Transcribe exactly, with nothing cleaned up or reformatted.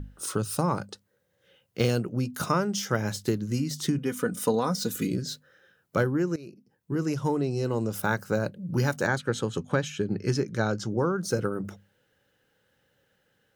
for thought. And we contrasted these two different philosophies by really, really honing in on the fact that we have to ask ourselves a question: is it God's words that are important?